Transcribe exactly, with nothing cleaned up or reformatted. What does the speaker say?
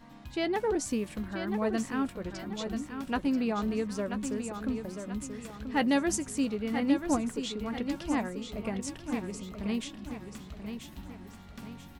She had never received from her more than outward attention, nothing beyond the observances of complaisance, had never succeeded in any point which she wanted to carry against Clary's inclination.